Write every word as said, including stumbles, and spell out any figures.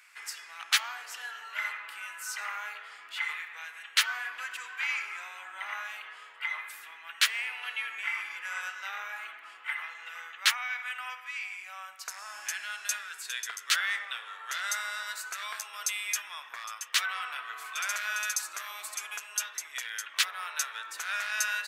Into my eyes and look inside, shaded by the night, but you'll be alright. Come for my name when you need a light, and I'll arrive and I'll be on time. And I'll never take a break, never rest. No money on my mind, but I'll never flex. No student of the year, but I'll never test.